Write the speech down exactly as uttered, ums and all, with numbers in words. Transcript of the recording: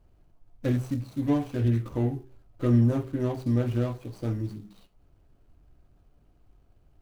Elle cite souvent Sheryl Crow comme une influence majeure sur sa musique.